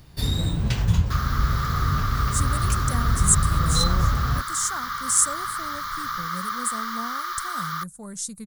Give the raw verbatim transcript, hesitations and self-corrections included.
She went into Dallas's cake shop, but the shop was so full of people that it was a long time before she could